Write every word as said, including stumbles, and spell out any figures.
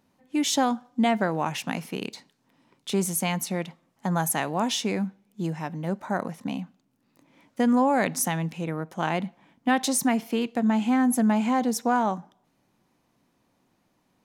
You shall never wash my feet." Jesus answered, "Unless I wash you, you have no part with me." "Then, Lord," Simon Peter replied, "not just my feet, but my hands and my head as well."